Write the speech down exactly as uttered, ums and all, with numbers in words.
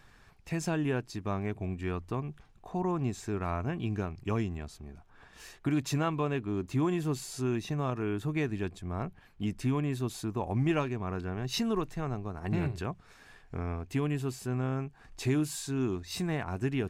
테살리아 지방의 공주였던 코로니스라는 인간 여인이었습니다. 그리고 지난번에 그 디오니소스 신화를 소개해드렸지만 이 디오니소스도 엄밀하게 말하자면 신으로 태어난 건 아니었죠. 음. 어, 디오니소스는 제우스 신의 아들이었